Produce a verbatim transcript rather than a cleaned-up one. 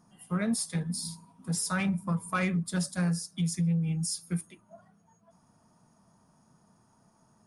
For instance, the sign for five just as easily means fifty.